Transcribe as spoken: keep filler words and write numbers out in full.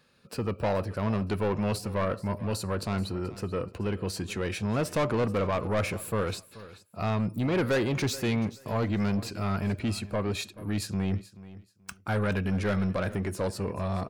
to the politics. I want to devote most of our most of our time to the, to the political situation. Let's talk a little bit about Russia first. Um, you made a very interesting argument uh, in a piece you published recently. I read it in German, but I think it's also uh,